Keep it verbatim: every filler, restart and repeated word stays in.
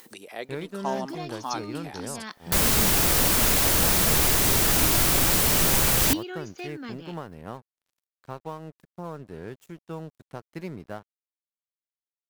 The Agony Column podcast. 어떤지 궁금하네요. 가광 특파원들 출동 부탁드립니다.